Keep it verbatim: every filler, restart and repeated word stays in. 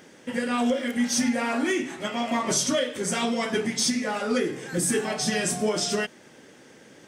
That I wouldn't be Chi Ali. Now my mama straight, cause I wanted to be Chi Ali. And sit my chance for a straight.